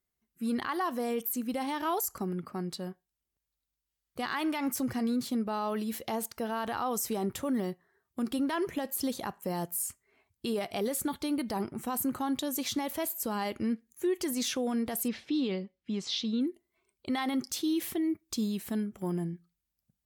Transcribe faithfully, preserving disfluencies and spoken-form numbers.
wie in aller Welt sie wieder herauskommen konnte. Der Eingang zum Kaninchenbau lief erst geradeaus wie ein Tunnel und ging dann plötzlich abwärts. Ehe Alice noch den Gedanken fassen konnte, sich schnell festzuhalten, fühlte sie schon, dass sie fiel, wie es schien, in einen tiefen, tiefen Brunnen.